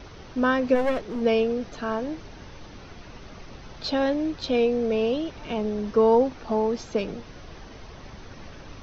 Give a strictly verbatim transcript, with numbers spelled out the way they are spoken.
Margaret Leng Tan, Chen Cheng Mei and Goh Poh Seng.